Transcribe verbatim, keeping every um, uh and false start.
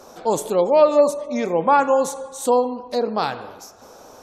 Ostrogodos y romanos son hermanos.